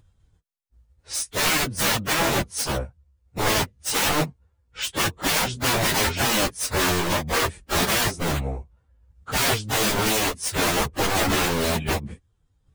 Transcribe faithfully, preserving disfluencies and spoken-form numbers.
Стоит задуматься над тем, что каждый выражает свою любовь по-разному, каждый имеет свое понимание любви.